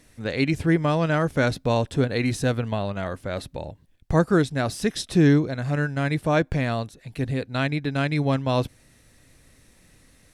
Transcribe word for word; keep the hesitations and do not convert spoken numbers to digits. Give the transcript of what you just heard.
the eighty-three mile an hour fastball to an eighty-seven mile an hour fastball. Parker is now six foot two and one hundred ninety-five pounds and can hit ninety to ninety-one miles